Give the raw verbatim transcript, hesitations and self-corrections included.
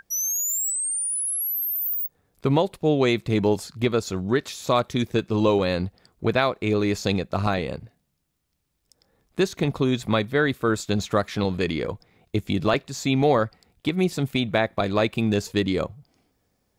The multiple wavetables give us a rich sawtooth at the low end without aliasing at the high end. This concludes my very first instructional video. If you'd like to see more, give me some feedback by liking this video.